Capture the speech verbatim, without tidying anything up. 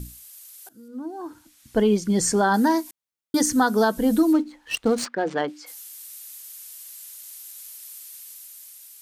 «Ну», — произнесла она, не смогла придумать, что сказать.